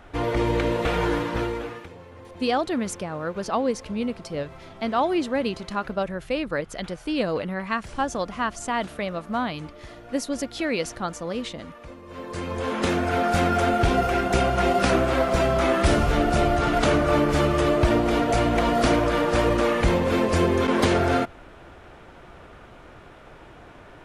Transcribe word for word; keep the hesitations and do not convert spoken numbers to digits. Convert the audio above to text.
The elder Miss Gower was always communicative, and always ready to talk about her favorites and to Theo in her half-puzzled, half-sad frame of mind. This was a curious consolation.